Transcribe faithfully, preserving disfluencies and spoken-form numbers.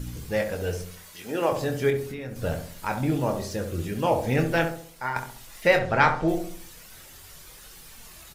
nas décadas de mil novecentos e oitenta a mil novecentos e noventa, a FEBRAPO